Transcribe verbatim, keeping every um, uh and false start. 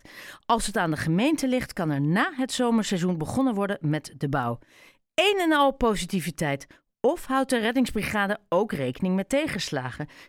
Als het aan de gemeente ligt, kan er na het zomerseizoen begonnen worden met de bouw. Een en al positiviteit. Of houdt de reddingsbrigade ook rekening met tegenslagen?